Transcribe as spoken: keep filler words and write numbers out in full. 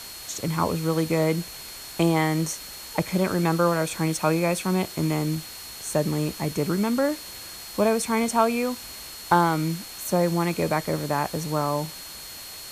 and how it was really good. And I couldn't remember what I was trying to tell you guys from it. And then suddenly I did remember what I was trying to tell you. Um, so I want to go back over that as well.